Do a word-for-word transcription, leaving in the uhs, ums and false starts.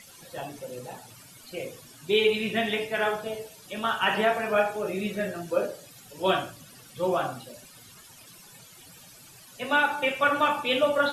ચાલુ કરેલા છે। બે રિવિઝન લેક્ચર આવશે, એમાં આજે આપણે બાળકો રિવિઝન નંબર વન જોવાનું છે। એમાં પેપરમાં પહેલો પ્રશ્ન